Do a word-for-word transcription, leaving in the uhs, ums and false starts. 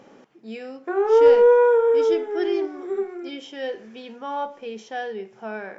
you should you should put in you should be more patient with her